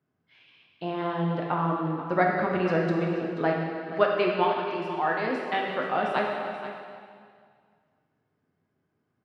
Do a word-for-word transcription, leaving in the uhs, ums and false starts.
And, um, the record companies are doing, like, what they want with these artists, and for us, I